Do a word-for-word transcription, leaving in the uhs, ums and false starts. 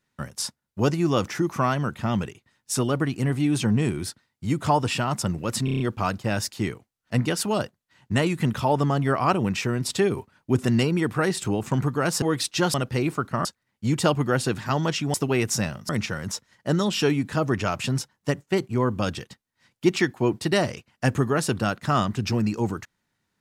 Whether you love true crime or comedy, celebrity interviews or news, you call the shots on what's in your podcast queue. And guess what? Now you can call them on your auto insurance too with the Name Your Price tool from Progressive. Works just want to pay for cars. You tell Progressive how much you want the way it sounds. Insurance, and they'll show you coverage options that fit your budget. Get your quote today at progressive dot com to join the over